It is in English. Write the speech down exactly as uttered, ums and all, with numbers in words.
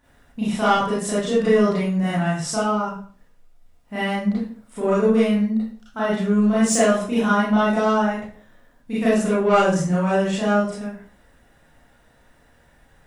Methought that such a building then I saw, and, for the wind, I drew myself behind my guide, because there was no other shelter.